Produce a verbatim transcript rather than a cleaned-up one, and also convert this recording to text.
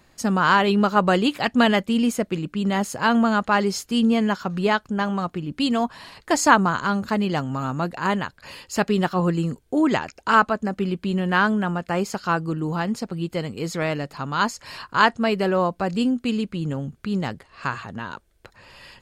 Sa maaring makabalik at manatili sa Pilipinas ang mga Palestinian na kabiyak ng mga Pilipino kasama ang kanilang mga mag-anak. Sa pinakahuling ulat, apat na Pilipino nang namatay sa kaguluhan sa pagitan ng Israel at Hamas at may dalawa pa ding Pilipinong pinaghahanap.